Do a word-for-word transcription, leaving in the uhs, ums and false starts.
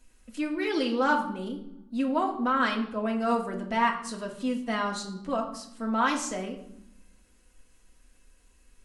If you really love me, you won't mind going over the backs of a few thousand books for my sake.